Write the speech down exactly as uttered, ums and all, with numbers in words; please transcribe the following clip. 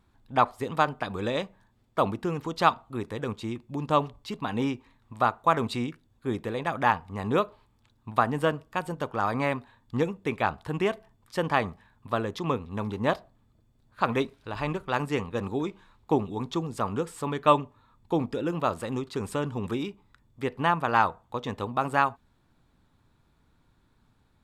Đọc diễn văn tại buổi lễ, Tổng Bí thư Nguyễn Phú Trọng gửi tới đồng chí Bun Thông Chít Mạ Ni và qua đồng chí gửi tới lãnh đạo Đảng, Nhà nước và nhân dân các dân tộc Lào anh em những tình cảm thân thiết, chân thành và lời chúc mừng nồng nhiệt nhất. Khẳng định là hai nước láng giềng gần gũi, cùng uống chung dòng nước sông Mekong, cùng tựa lưng vào dãy núi Trường Sơn hùng vĩ, Việt Nam và Lào có truyền thống bang giao,